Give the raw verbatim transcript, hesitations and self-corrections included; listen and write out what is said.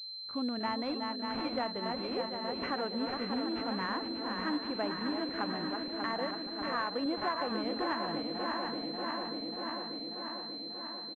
खौ नुनानै खुसि जादों दि भारतनि सुबुं मिशनआ थांखि बायदि रोखामोन आरो थाबैनो जागायनो गोनांमोन।